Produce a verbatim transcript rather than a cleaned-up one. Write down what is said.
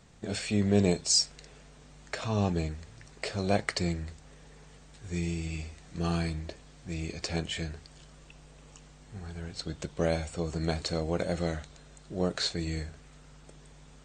a few minutes calming, collecting the mind, the attention, whether it's with the breath or the metta, whatever works for you.